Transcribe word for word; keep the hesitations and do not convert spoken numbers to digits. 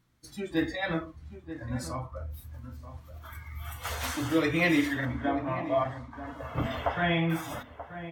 Tuesday Tana, Tuesday and then softback. And then softback. This is really handy if you're going to be jumping on trains. trains.